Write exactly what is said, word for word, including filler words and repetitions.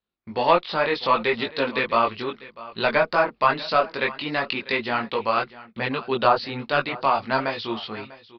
ਬਹੁਤ ਸਾਰੇ ਸੌਦੇ ਜਿੱਤਣ ਦੇ ਬਾਵਜੂਦ ਲਗਾਤਾਰ ਪੰਜ ਸਾਲ ਤਰੱਕੀ ਨਾ ਕੀਤੇ ਜਾਣ ਤੋਂ ਬਾਅਦ ਮੈਨੂੰ ਉਦਾਸੀਨਤਾ ਦੀ ਭਾਵਨਾ ਮਹਿਸੂਸ ਹੋਈ।